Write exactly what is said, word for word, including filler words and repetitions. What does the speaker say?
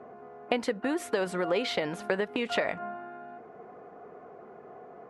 and to boost those relations for the future.